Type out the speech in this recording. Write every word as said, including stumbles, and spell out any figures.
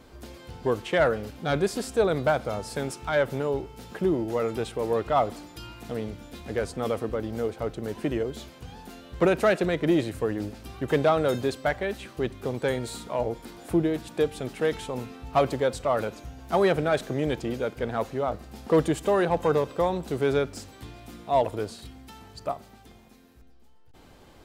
work sharing. Now this is still in beta, since I have no clue whether this will work out. I mean, I guess not everybody knows how to make videos. But I tried to make it easy for you. You can download this package, which contains all footage, tips and tricks on how to get started. And we have a nice community that can help you out. Go to storyhopper dot com to visit all of this stuff.